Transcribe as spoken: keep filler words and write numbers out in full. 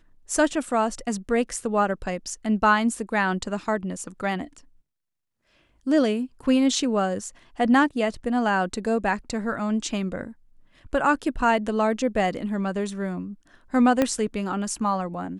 such a frost as breaks the water pipes and binds the ground to the hardness of granite. Lily, queen as she was, had not yet been allowed to go back to her own chamber, but occupied the larger bed in her mother's room, her mother sleeping on a smaller one.